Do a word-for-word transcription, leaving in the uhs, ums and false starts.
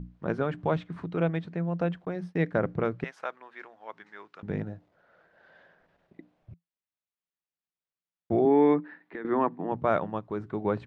Mas é um esporte que futuramente eu tenho vontade de conhecer, cara. Pra quem sabe não vira um hobby meu também, né? Pô, quer ver uma, uma, pa- uma coisa que eu gosto